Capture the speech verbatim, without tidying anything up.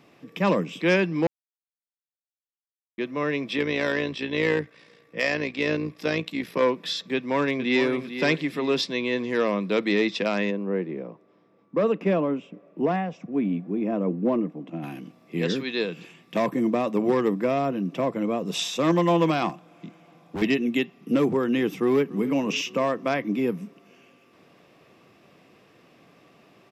Kellers. Good morning. Good morning, Jimmy, our engineer. And again, thank you, folks. Good morning to you. Morning to you. Thank you for listening in here on W H I N Radio. Brother Kellers, last week we had a wonderful time here. Yes, we did. Talking about the Word of God and talking about the Sermon on the Mount. We didn't get nowhere near through it. We're going to start back and give